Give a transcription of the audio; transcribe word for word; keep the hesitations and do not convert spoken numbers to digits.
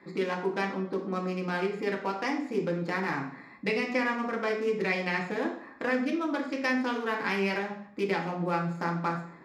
dilakukan untuk meminimalisir potensi bencana dengan cara memperbaiki drainase, rajin membersihkan saluran air, tidak membuang sampah